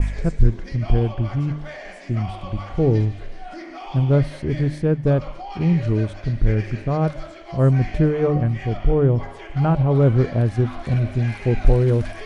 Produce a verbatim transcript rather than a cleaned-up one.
tepid compared to heat seems to be cold, and thus it is said that angels compared to God are material and corporeal, not however as if anything corporeal